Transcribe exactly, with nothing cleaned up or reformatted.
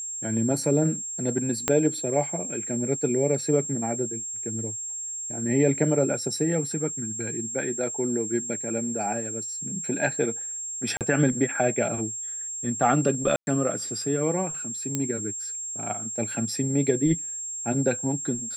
يعني مثلا انا بالنسبه لي بصراحه الكاميرات اللي ورا سيبك من عدد الكاميرات. يعني هي الكاميرا الاساسيه وسيبك من الباقي، الباقي ده كله بيبقى كلام دعايه بس في الاخر مش هتعمل بيه حاجه قوي. انت عندك بقى كاميرا اساسيه ورا خمسين ميجا بكسل، فانت ال خمسين ميجا دي عندك ممكن